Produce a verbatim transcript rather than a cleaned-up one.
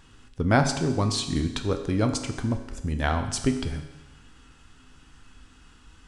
The master wants you to let the youngster come up with me now and speak to him.